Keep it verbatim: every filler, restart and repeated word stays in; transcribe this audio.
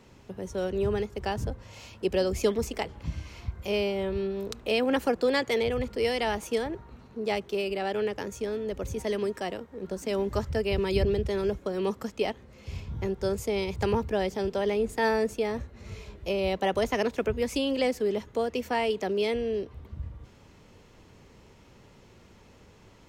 profesor Newman en este caso, y producción musical. Eh, es una fortuna tener un estudio de grabación, ya que grabar una canción de por sí sale muy caro, entonces es un costo que mayormente no los podemos costear. Entonces estamos aprovechando todas las instancias eh, para poder sacar nuestro propio single, subirlo a Spotify y también